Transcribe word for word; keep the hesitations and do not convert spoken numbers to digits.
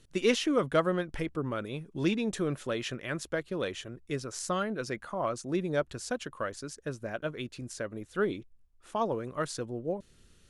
The issue of government paper money leading to inflation and speculation is assigned as a cause leading up to such a crisis as that of eighteen seventy-three, following our Civil War.